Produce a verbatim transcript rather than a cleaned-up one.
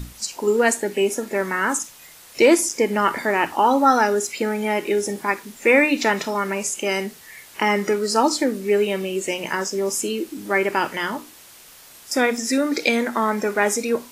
glue as the base of their mask. This did not hurt at all while I was peeling it. It was in fact very gentle on my skin, and the results are really amazing, as you'll see right about now. So I've zoomed in on the residue